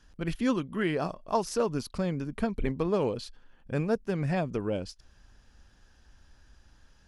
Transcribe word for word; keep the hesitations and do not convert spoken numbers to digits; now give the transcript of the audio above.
But if you'll agree, I'll, I'll sell this claim to the company below us and let them have the rest.